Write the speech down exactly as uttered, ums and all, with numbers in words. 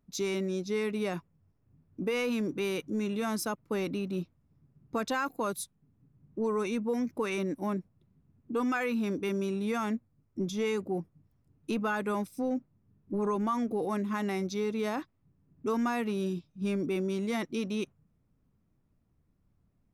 je Nigeria be himɓe miliyon sappo e ɗiɗi. Port Harcourt wuro Ibonko'en on ɗo mari himɓe miliyon jego. Ibadan fu wuro mango on ha Nigeria ɗo mari himɓe miliyon ɗiɗi